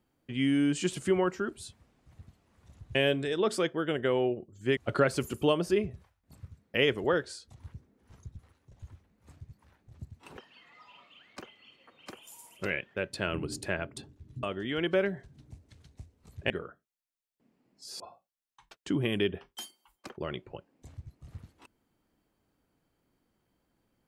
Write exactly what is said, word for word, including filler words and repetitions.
use just a few more troops. And it looks like we're going to go Vic aggressive diplomacy. Hey, if it works. All right, that town was tapped. Ugh, are you any better? Edgar. Two-handed learning point.